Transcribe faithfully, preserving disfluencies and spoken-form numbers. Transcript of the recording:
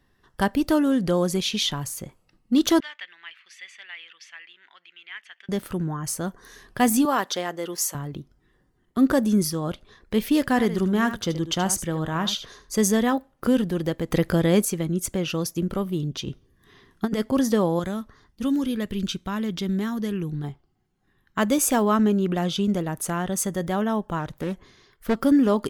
Capitolul douăzeci și șase. Niciodată nu mai fusese la Ierusalim o dimineață atât de frumoasă ca ziua aceea de Rusalii. Încă din zori, pe fiecare drumeag ce ducea spre oraș, se zăreau cârduri de petrecăreți veniți pe jos din provincii. În decurs de o oră, drumurile principale gemeau de lume. Adesea oamenii blajini de la țară se dădeau la o parte, făcând loc